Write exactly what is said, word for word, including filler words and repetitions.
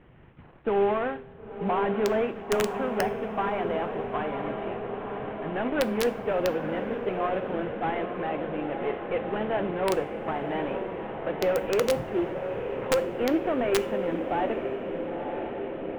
store, modulate, filter, rectify, and amplify energy. A number of years ago, there was an interesting article in Science magazine. It, it went unnoticed by many, but they were able to put information inside of